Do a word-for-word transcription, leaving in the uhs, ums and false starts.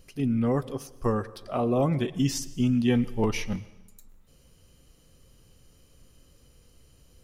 north of Perth, along the East Indian Ocean.